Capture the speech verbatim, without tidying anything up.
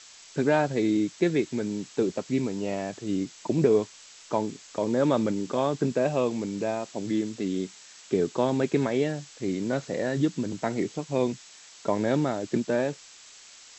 Thực ra thì cái việc mình tự tập gym ở nhà thì cũng được. Còn còn nếu mà mình có kinh tế hơn, mình ra phòng gym thì kiểu có mấy cái máy á, thì nó sẽ giúp mình tăng hiệu suất hơn. Còn nếu mà kinh tế